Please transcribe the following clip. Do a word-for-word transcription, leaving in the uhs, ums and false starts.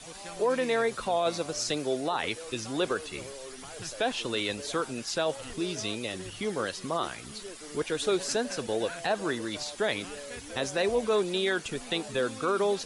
Ordinary cause of a single life is liberty, especially in certain self-pleasing and humorous minds, which are so sensible of every restraint as they will go near to think their girdles